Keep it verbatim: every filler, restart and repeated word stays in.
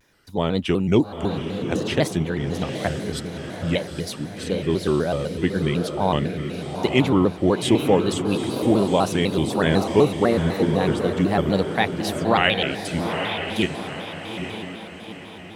One Joe Notebook has a chest injury and is not practiced yet this week. So those are uh, the bigger names on the injury report so far this week for the Los Angeles Rams. Both Rams and forty-niners, they do have another practice Friday to get